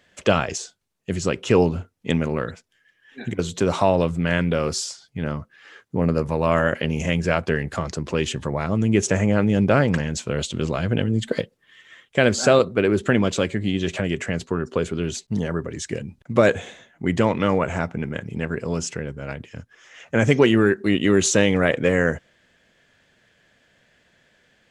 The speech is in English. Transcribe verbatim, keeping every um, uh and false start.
dies, if he's like killed in Middle Earth. Yeah. He goes to the Hall of Mandos, you know, one of the Valar, and he hangs out there in contemplation for a while, and then gets to hang out in the Undying Lands for the rest of his life, and everything's great. Kind of sell it, but it was pretty much like, okay, you just kind of get transported to a place where there's, yeah, everybody's good. But we don't know what happened to men. He never illustrated that idea. And I think what you were you were saying right there,